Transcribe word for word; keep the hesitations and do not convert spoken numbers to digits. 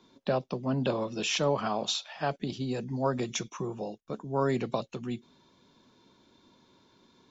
He looked out the window of the show house, happy he had mortgage approval, but worried about the repayment.